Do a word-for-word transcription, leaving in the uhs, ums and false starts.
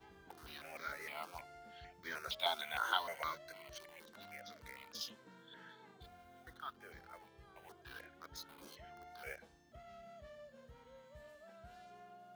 So that, yeah, we understanding now how about doing some in some games. We can't do it. I would, I would do it. That's me. I would do it.